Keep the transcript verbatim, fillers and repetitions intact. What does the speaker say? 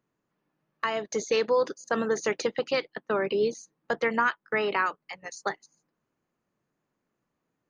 I have disabled some of the certificate authorities, but they're not grayed out in this list.